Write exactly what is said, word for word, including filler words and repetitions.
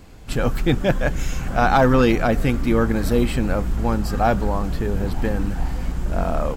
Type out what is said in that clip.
Joking. I really, I think the organization of ones that I belong to has been uh,